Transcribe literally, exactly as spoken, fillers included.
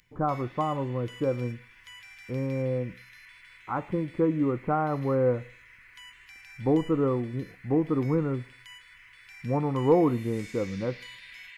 Conference Finals went seven, and I can't tell you a time where both of the both of the winners won on the road in Game Seven. That's